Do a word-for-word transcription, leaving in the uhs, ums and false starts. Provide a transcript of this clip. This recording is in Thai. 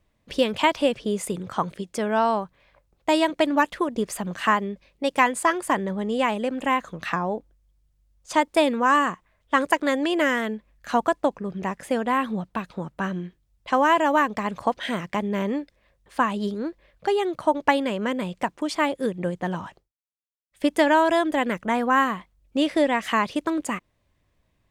เพียงแค่เทพีศิลป์ของฟิตเจอรัลด์แต่ยังเป็นวัตถุดิบสำคัญในการสร้างสรรค์นวนิยายเล่มแรกของเขาชัดเจนว่าหลังจากนั้นไม่นานเขาก็ตกหลุมรักเซลดาหัวปักหัวปั๊มทว่าระหว่างการคบหากันนั้นฝ่ายหญิงก็ยังคงไปไหนมาไหนกับผู้ชายอื่นโดยตลอดฟิตเจอรัลด์เริ่มตระหนักได้ว่านี่คือราคาที่ต้องจ่าย